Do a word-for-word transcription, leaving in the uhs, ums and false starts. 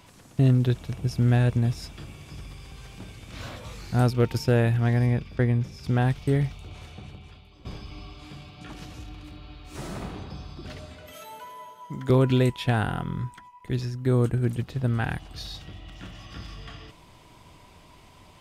into this madness. I was about to say, am I gonna get friggin' smacked here? Godly charm. Increases godhood to the max.